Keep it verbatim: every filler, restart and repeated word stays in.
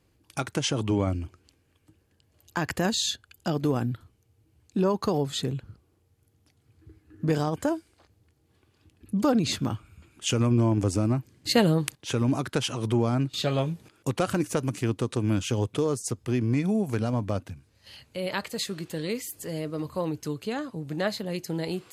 אקטש ארדואן. אקטש ארדואן. לא קרוב של. ביררת? בוא נשמע. שלום נועם וזנה. שלום. שלום אקטש ארדואן. שלום. אותך אני קצת מכיר אותו מאשר אותו, אז ספרי מי הוא ולמה באתם. אקטש הוא גיטריסט, במקור מטורקיה, הוא בנה של העיתונאית